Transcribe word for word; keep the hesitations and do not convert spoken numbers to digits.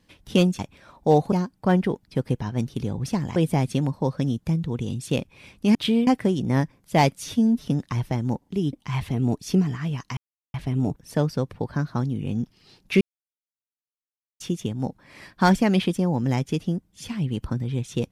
添加我会加关注就可以把问题留下来，会在节目后和你单独连线。你还还可以呢，在蜻蜓 F M、荔 F M、喜马拉雅 F M 搜索普康好女人之期节目。好，下面时间我们来接听下一位朋友的热线。